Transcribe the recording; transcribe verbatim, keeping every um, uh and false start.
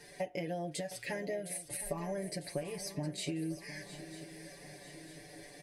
It'll just kind of fall into place once you